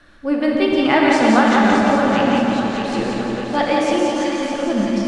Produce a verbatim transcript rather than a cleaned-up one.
We've been thinking ever so much about coordinating, but it seems